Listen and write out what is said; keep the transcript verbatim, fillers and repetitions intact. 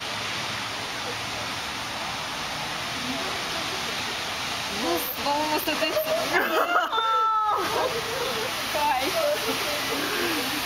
너무 멋있어.